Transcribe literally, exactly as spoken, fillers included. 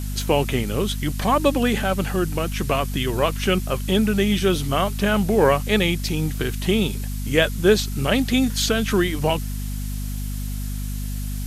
volcanoes, you probably haven't heard much about the eruption of Indonesia's Mount Tambora in eighteen fifteen. Yet this nineteenth century volcano